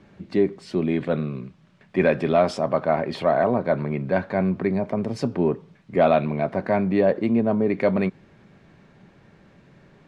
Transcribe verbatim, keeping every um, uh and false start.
Jake Sullivan. Tidak jelas apakah Israel akan mengindahkan peringatan tersebut. Galan mengatakan dia ingin Amerika meninggalkan